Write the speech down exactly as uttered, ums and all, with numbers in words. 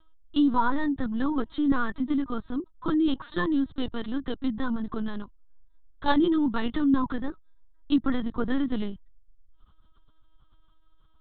ఈ వారాంతంలో వచ్చిన అతిథుల కోసం కొన్ని ఎక్స్ట్రా న్యూస్ పేపర్లు తెప్పిద్దామనుకున్నాను. కానీ నువ్వు బయట ఉన్నావు కదా, ఇప్పుడది కుదరదులే.